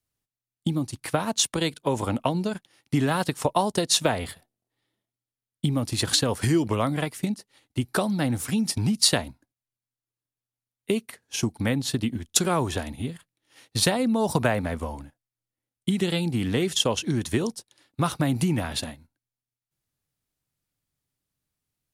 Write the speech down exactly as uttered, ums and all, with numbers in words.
Iemand die kwaad spreekt over een ander, die laat ik voor altijd zwijgen. Iemand die zichzelf heel belangrijk vindt, die kan mijn vriend niet zijn. Ik zoek mensen die u trouw zijn, Heer. Zij mogen bij mij wonen. Iedereen die leeft zoals u het wilt, mag mijn dienaar zijn.